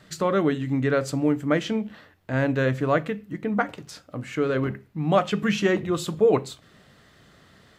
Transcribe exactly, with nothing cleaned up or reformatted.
Kickstarter where you can get out some more information, and uh, if you like it, you can back it. I'm sure they would much appreciate your support.